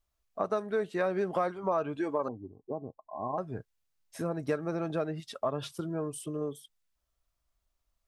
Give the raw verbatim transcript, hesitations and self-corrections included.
Adam diyor ki yani benim kalbim ağrıyor diyor, bana geliyor. Yani abi, siz hani gelmeden önce hani hiç araştırmıyor musunuz?